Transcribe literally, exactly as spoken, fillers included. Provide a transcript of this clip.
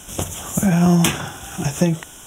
Well, I think